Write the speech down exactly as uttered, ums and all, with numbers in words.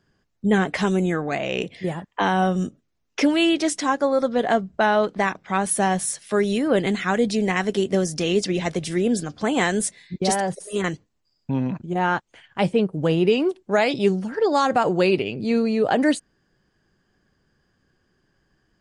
not coming your way. Yeah. Um, can we just talk a little bit about that process for you, and, and how did you navigate those days where you had the dreams and the plans? Yes. Just, man. Mm. Yeah. I think waiting, right? You learn a lot about waiting. You, you understand